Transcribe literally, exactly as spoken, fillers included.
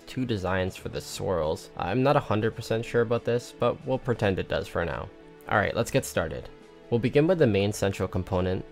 two designs for the swirls. I'm not one hundred percent sure about this, but we'll pretend it does for now. Alright, let's get started. We'll begin with the main central component,